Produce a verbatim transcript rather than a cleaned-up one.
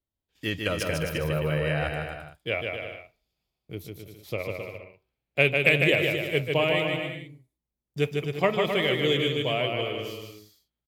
It, it does, does kind of feel, feel that way, yeah. Yeah, yeah. yeah. It's, it's, it's, so, so. And, and, and, and yes, yes, and buying, the, the, the part of the thing I really didn't buy was